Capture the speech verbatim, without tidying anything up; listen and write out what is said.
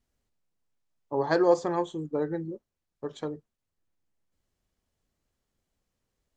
هو حلو اصلا هاوس اوف دراجون ده؟ متفرجتش عليه.